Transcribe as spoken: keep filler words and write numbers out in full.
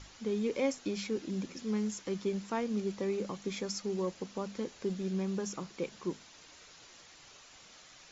The U S issued indictments against five military officials who were purported to be members of that group.